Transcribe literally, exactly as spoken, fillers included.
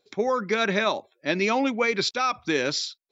poor gut health. And the only way to stop this